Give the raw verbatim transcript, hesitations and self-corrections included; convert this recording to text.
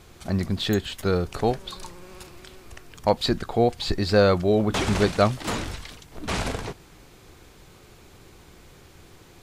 and you can search the corpse. Opposite the corpse is a wall which you can break down.